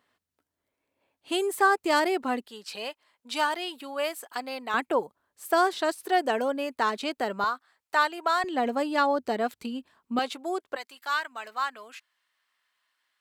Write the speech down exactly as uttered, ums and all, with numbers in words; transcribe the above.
હિંસા ત્યારે ભડકી છે જ્યારે યુએસ અને નાટો સશસ્ત્ર દળોને તાજેતરમાં તાલિબાન લડવૈયાઓ તરફથી મજબૂત પ્રતિકાર મળવાનો